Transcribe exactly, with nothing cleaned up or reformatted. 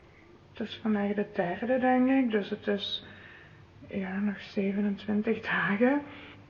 Het is vandaag de derde, denk ik, dus het is ja, nog zevenentwintig dagen